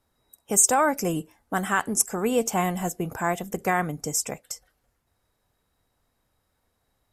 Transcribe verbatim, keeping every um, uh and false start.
Historically, Manhattan's Koreatown has been part of the Garment District.